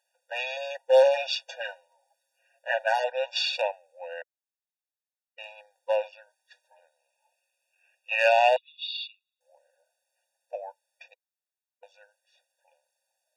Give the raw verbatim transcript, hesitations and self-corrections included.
Me buzz too, and out of somewhere, green buzzards flew. Yeah, out of somewhere, fourteen buzzards flew.